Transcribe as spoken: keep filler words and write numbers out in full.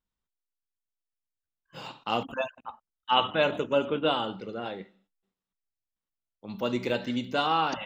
Ha aper- ha aperto qualcos'altro, dai. Un po' di creatività